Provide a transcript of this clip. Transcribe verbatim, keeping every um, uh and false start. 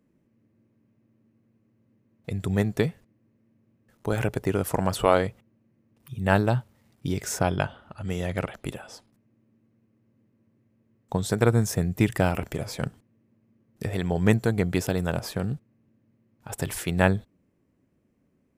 En tu mente, puedes repetir de forma suave, inhala y exhala a medida que respiras. Concéntrate en sentir cada respiración, desde el momento en que empieza la inhalación hasta el final